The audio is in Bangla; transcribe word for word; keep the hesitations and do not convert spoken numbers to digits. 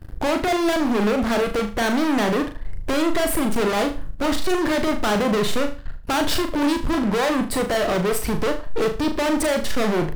কোর্টাল্লাম হল ভারতের তামিলনাড়ুর তেনকাসি জেলায় পশ্চিমঘাটের পাদদেশে পাঁচশো কুড়ি ফুট গড় উচ্চতায় অবস্থিত একটি পঞ্চায়েত শহর।